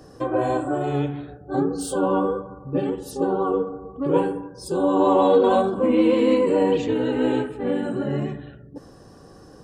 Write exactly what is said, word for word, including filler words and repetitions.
În sol, del sol, tre sol, al vie, je ferai.